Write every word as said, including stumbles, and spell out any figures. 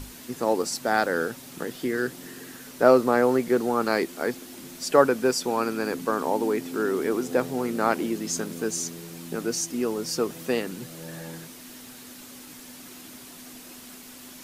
with all the spatter right here. That was my only good one. I, I started this one and then it burnt all the way through. It was definitely not easy since this, you know, this steel is so thin.